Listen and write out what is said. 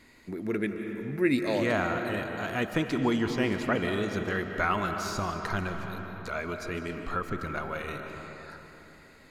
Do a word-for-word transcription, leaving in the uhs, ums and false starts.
It would have been really odd. Yeah, I think what you're saying is right. It is a very balanced song, kind of, I would say, maybe perfect in that way.